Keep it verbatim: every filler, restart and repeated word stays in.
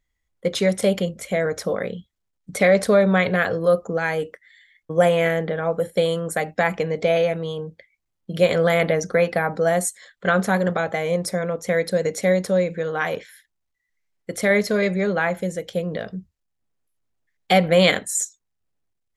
that you're taking territory. Territory might not look like land and all the things like back in the day. I mean, you're getting land as great, God bless. But I'm talking about that internal territory, the territory of your life. The territory of your life is a kingdom. Advance.